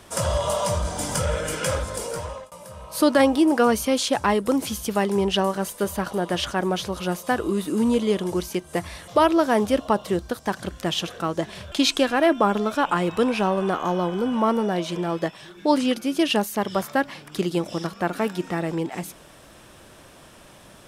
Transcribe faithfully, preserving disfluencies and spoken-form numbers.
Содан кейін «Голосящий айбын» фестивалімен жалғасты. Сахнада шығармашылық жастар өз өнерлерін көрсетті. Барлық әндер патриоттық тақырыпта шырқалды. Кешке қарай барлығы айбын жалыны алауының маңына жиналды. Ол жерде де жас сарбастар келген қонақтарға гитарамен әсер